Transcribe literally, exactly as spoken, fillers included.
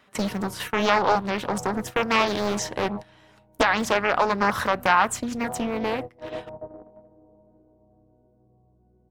van dat is voor jou anders als dat het voor mij is. En daarin zijn er allemaal gradaties natuurlijk.